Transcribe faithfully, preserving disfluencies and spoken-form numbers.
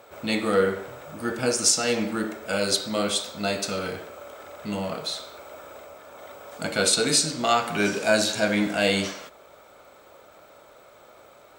Negro grip has the same grip as most NATO knives. Okay, so this is marketed as having a